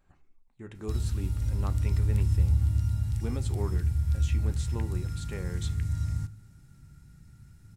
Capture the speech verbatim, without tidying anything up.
You're to go to sleep and not think of anything, Wemyss ordered as she went slowly upstairs.